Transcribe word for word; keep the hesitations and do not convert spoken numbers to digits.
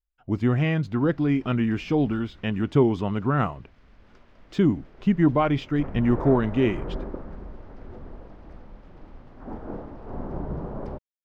with your hands directly under your shoulders and your toes on the ground. Two, keep your body straight and your core engaged.